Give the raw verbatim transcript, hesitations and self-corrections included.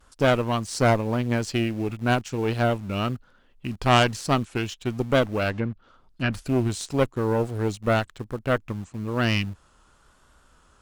Instead of unsaddling as he would naturally have done, he tied Sunfish to the bed wagon and threw his slicker over his back to protect him from the rain.